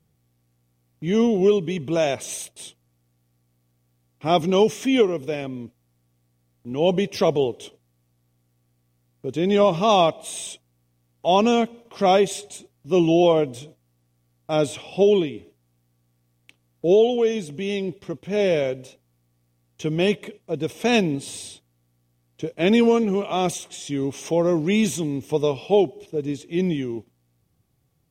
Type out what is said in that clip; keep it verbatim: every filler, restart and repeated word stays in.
You will be blessed. Have no fear of them, nor be troubled. But in your hearts honor Christ the Lord as holy, always being prepared to make a defense to anyone who asks you for a reason for the hope that is in you,